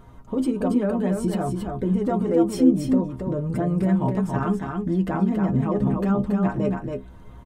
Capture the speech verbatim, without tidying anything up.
好似咁樣嘅市場，並且將佢哋遷移到鄰近嘅河北省，以減輕人口同交通壓力。